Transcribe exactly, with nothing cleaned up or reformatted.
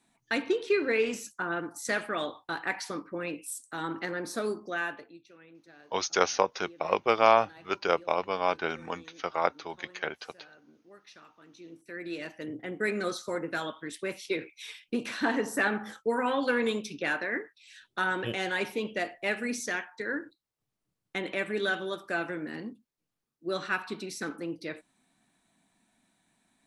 I think you raise um, several uh, excellent points, um, and I'm so glad that you joined. Uh, Aus der Sorte Barbera wird der Barbera del Monferrato gekeltert. Workshop on June thirtieth and, and bring those four developers with you, because um, we're all learning together. Um, and I think that every sector and every level of government will have to do something different.